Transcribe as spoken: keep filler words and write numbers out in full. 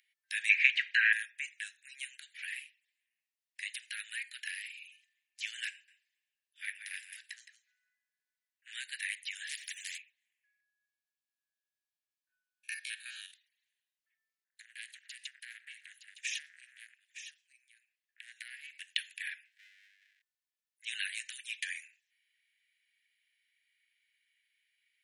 Tại vì khi chúng ta biết được nguyên nhân gốc rễ thì chúng ta mới có thể chữa lành hoàn toàn vết thương, mới có thể chữa lành vấn đề. Cũng đã giúp cho chúng ta biết được một số nguyên nhân, một số nguyên nhân đưa tới bệnh trầm cảm, như là yếu tố di truyền,